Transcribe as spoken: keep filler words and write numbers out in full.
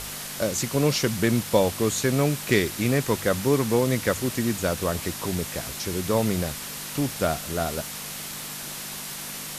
eh, si conosce ben poco, se non che in epoca borbonica fu utilizzato anche come carcere. Domina tutta la, la